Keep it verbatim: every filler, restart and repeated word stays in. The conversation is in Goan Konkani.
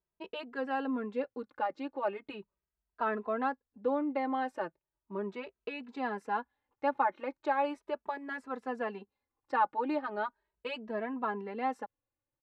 आनी एक गजाल म्हणजे उदकाची क्वॉलिटी. काणकोणांत दोन डॅमां आसात म्हणजे एक जें आसा तें फाटले चाळीस ते पन्नास वर्सां जालीं. चापोली हांगा एक धरण बांदलेलें आसा.